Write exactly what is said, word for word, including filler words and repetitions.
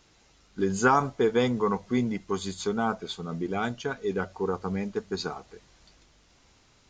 Le zampe vengono quindi posizionate su una bilancia ed accuratamente pesate.